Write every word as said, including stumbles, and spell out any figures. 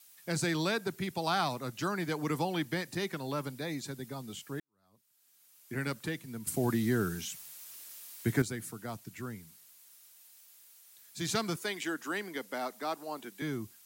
as they led the people out, a journey that would have only been taken eleven days had they gone the straight route. It ended up taking them forty years because they forgot the dream. See, some of the things you're dreaming about, God wanted to do